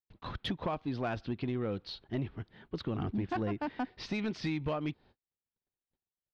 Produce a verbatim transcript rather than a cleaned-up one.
two coffees last week, and he wrote, and he, what's going on with me? It's late. Stephen C. bought me